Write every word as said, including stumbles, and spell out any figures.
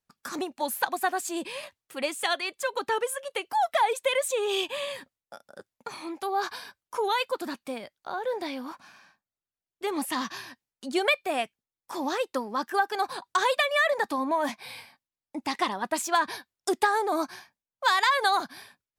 髪っぽサボサだし、プレッシャーでチョコ食べ過ぎて後悔してるし、本当は怖いことだってあるんだよ。でもさ、夢って怖いとワクワクの間にあるんだと思う。だから私は歌うの、笑うの、